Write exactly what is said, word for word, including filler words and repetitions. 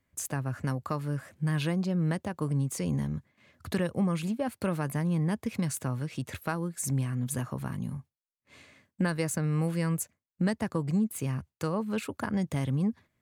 podstawach naukowych narzędziem metagognicyjnym, które umożliwia wprowadzanie natychmiastowych i trwałych zmian w zachowaniu. Nawiasem mówiąc, metagognicja to wyszukany termin,